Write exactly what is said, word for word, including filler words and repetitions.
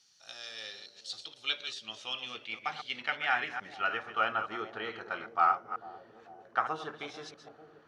σε αυτό που βλέπετε στην οθόνη ότι υπάρχει γενικά μια αρρύθμιση, δηλαδή αυτό το ένα, δύο, τρία κτλ. Καθώς επίσης